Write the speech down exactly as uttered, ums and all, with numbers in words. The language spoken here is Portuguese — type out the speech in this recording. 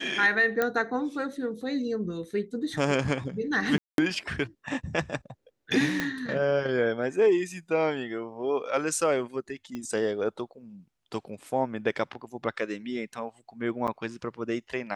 Aí vai me perguntar como foi o filme. Foi lindo, foi tudo escuro, não vi nada. Tudo escuro. É, é, mas é isso então, amiga. Eu vou. Olha só, eu vou ter que sair agora. Eu tô com, tô com fome. Daqui a pouco eu vou pra academia, então eu vou comer alguma coisa pra poder ir treinar.